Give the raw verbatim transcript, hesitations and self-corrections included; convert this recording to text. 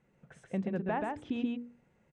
into the best key